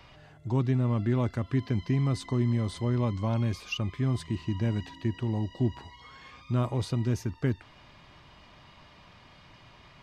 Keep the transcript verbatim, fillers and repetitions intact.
Godinama bila kapiten tima s kojim je osvojila dvanaest šampionskih i devet titula u kupu. Na osamdeset pet